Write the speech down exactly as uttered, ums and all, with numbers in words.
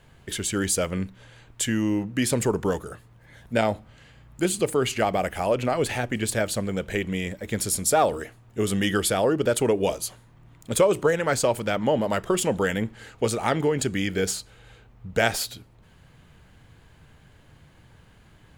or Series seven to be some sort of broker. Now, this is the first job out of college, and I was happy just to have something that paid me a consistent salary. It was a meager salary, but that's what it was. And so I was branding myself at that moment. My personal branding was that I'm going to be this best